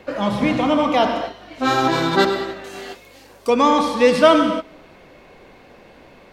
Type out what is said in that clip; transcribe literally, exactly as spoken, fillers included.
Ensuite, en avant quatre. Commence les hommes